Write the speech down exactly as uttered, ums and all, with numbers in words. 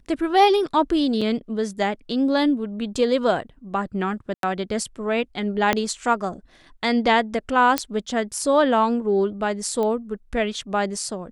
The prevailing opinion was that England would be delivered, but not without a desperate and bloody struggle, and that the class which had so long ruled by the sword would perish by the sword.